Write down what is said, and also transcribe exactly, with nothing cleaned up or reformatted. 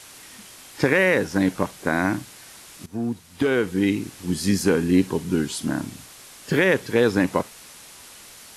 Très important, vous devez vous isoler pour deux semaines. Très, très important.